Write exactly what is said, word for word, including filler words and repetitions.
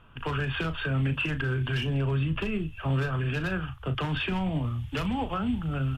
Le professeur, c'est un métier de, de générosité envers les élèves, d'attention, d'amour, hein.